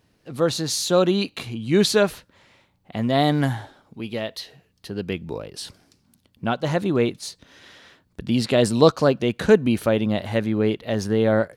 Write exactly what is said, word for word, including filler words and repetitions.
versus Sodiq Yusuff. And then we get to the big boys. Not the heavyweights, but these guys look like they could be fighting at heavyweight as they are